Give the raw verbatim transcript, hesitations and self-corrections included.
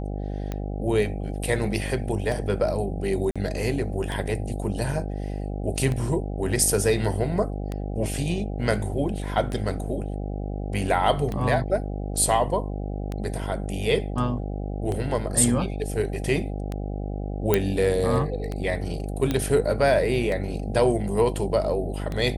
وكانوا بيحبوا اللعب بقى وب- والمقالب والحاجات دي كلها، وكبروا ولسه زي ما هما. وفي مجهول، حد مجهول بيلعبهم اه لعبة صعبة بتحديات، اه وهم ايوه مقسومين لفرقتين. وال اه يعني كل فرقة بقى ايه، يعني ده ومراته بقى وحماته